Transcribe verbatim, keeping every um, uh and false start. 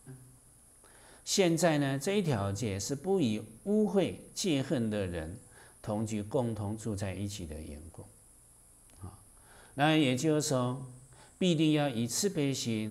现在呢，这一条戒是不以污秽戒恨的人同居共同住在一起的缘故。啊，那也就是说，必定要以慈悲心